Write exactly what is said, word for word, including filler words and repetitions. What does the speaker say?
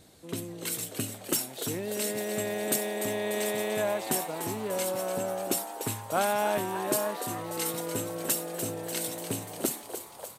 Bahia, Bahia,